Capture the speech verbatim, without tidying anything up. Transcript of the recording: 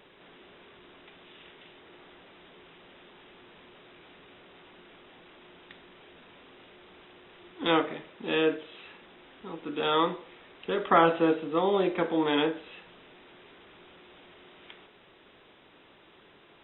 Okay, it's melted down. That process is only a couple minutes.